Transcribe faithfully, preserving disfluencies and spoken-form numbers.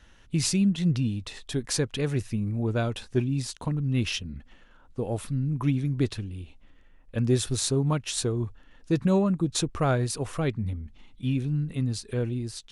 He seemed indeed to accept everything without the least condemnation, though often grieving bitterly, and this was so much so that no one could surprise or frighten him, even in his earliest